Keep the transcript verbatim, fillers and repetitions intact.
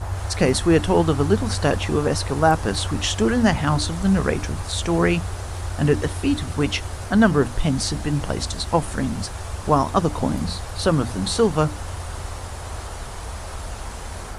In this case, we are told of a little statue of Aesculapius which stood in the house of the narrator of the story, and at the feet of which a number of pence had been placed as offerings, while other coins, some of them silver,